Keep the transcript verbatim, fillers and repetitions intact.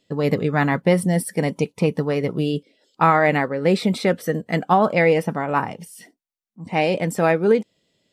The way that we run our business is going to dictate the way that we are in our relationships and, and all areas of our lives. Okay. And so I really